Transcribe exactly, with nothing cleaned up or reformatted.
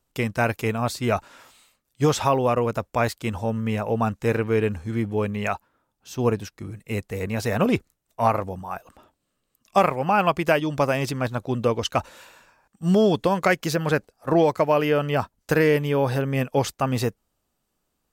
kaikkein tärkein asia, jos haluaa ruveta paiskiin hommia oman terveyden, hyvinvoinnin ja suorituskyvyn eteen. Ja sehän oli arvomaailma. Arvomaailma pitää jumpata ensimmäisenä kuntoon, koska muut on kaikki semmoiset ruokavalion ja treeniohjelmien ostamiset